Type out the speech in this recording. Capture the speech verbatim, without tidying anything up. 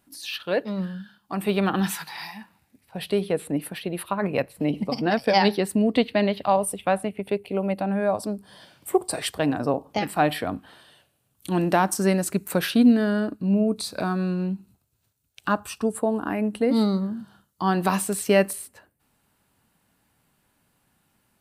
Schritt. Mhm. Und für jemand anderes so, hä? Verstehe ich jetzt nicht, verstehe die Frage jetzt nicht. So, ne? Für ja. mich ist mutig, wenn ich aus, ich weiß nicht, wie viel Kilometern Höhe aus dem Flugzeug springe, so ja. mit Fallschirm. Und da zu sehen, es gibt verschiedene Mutabstufungen ähm, eigentlich. Mhm. Und was ist jetzt